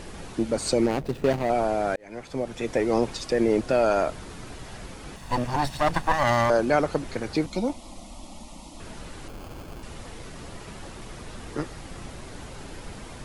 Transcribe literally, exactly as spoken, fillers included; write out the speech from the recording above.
بس ما قعدتش فيها يعني، رحت مرتين تقريبا ما رحتش تاني. انت الدروس بتاعتك آه، ليها علاقة بالكاراتيه كده؟